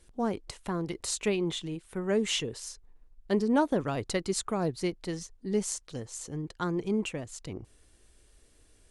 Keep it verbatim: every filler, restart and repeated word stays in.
White found it strangely ferocious, and another writer describes it as listless and uninteresting.